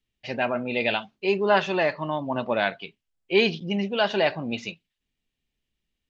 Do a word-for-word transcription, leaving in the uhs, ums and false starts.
একসাথে আবার মিলে গেলাম, এইগুলো আসলে এখনো মনে পড়ে আর কি। এই জিনিসগুলো আসলে এখন মিসিং।